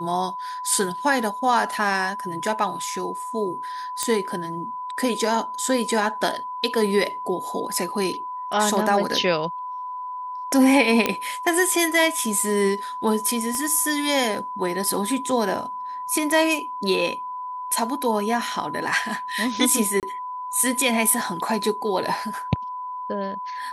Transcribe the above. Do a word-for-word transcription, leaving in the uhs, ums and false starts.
么损坏的话，他可能就要帮我修复，所以可能可以就要，所以就要等一个月过后我才会啊，那收到我的。么久。对，但是现在其实我其实是四月尾的时候去做的，现在也差不多要好的啦，就其实时间还是很快就过了。对，